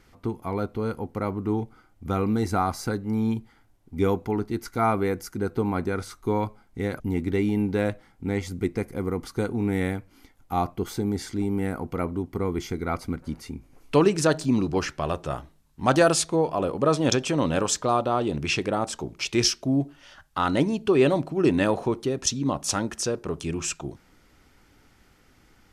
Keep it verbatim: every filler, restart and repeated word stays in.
ale to je opravdu velmi zásadní geopolitická věc, kde to Maďarsko je někde jinde než zbytek Evropské unie a to si myslím je opravdu pro Visegrád smrtící. Tolik zatím Luboš Palata. Maďarsko ale obrazně řečeno nerozkládá jen Visegrádskou čtyřku a není to jenom kvůli neochotě přijímat sankce proti Rusku.